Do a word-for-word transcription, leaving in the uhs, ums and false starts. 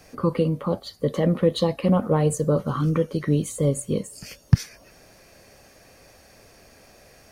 Cooking pot, the temperature cannot rise above one hundred degrees Celsius.